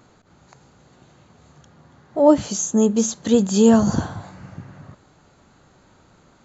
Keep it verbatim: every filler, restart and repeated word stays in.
офисный беспредел